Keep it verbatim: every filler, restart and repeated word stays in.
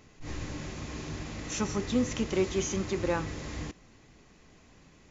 шуфутинский третье сентября